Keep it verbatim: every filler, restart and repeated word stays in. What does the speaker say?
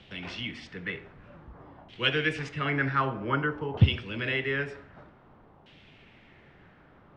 things used to be. Whether this is telling them how wonderful pink lemonade is,